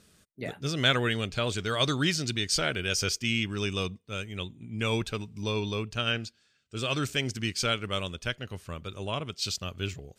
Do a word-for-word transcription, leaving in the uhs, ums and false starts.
Yeah. It doesn't matter what anyone tells you. There are other reasons to be excited. S S D, really low, uh, you know, no to low load times. There's other things to be excited about on the technical front, but a lot of it's just not visual.